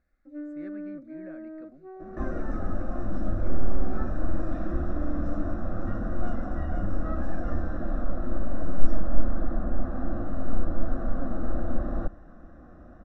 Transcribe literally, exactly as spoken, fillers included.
சேவையை மீள அளிக்கவும்